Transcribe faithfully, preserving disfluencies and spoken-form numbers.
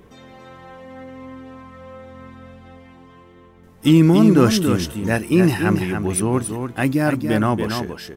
ایمان داشتیم در این حمله بزرگ اگر بنا باشه.